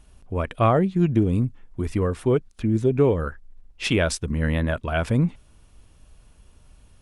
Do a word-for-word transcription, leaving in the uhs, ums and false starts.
"What are you doing with your foot through the door?" she asked the marionette, laughing.